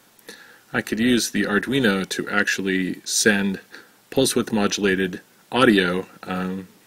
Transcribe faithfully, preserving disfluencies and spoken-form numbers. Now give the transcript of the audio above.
I could use the Arduino to actually send pulse width modulated audio um,